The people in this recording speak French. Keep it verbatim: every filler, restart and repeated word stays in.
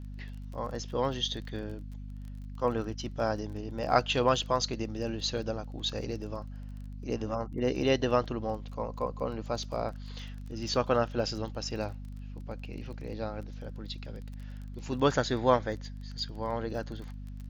en espérant juste que qu'on le retire pas à Dembélé. Mais actuellement, je pense que Dembélé est le seul dans la course. Il est devant. Il est devant. Il est, il est devant tout le monde. Qu'on qu'on- qu'on ne le fasse pas. Les histoires qu'on a fait la saison passée là. Il faut pas que, il faut que les gens arrêtent de faire la politique avec. Le football, ça se voit en fait. Ça se voit. On regarde tout ce